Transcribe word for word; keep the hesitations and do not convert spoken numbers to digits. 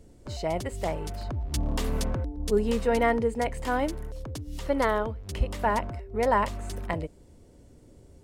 share the stage. Will you join Anders next time? For now, kick back, relax, and